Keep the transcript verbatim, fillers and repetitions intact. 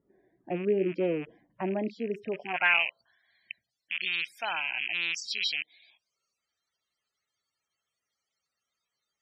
I really do. And when she was talking about the firm and the institution,